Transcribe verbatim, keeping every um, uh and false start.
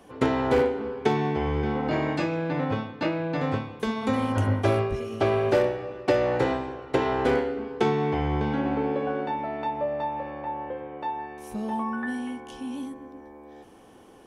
For making